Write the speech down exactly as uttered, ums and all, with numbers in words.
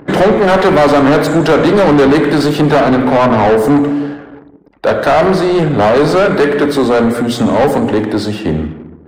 getrunken hatte, war sein Herz guter Dinge und er legte sich hinter einen Kornhaufen. Da kam sie leise, deckte zu seinen Füßen auf und legte sich hin.